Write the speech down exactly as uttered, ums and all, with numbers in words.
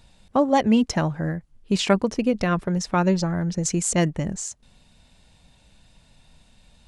"Oh, let me tell her." He struggled to get down from his father's arms as he said this.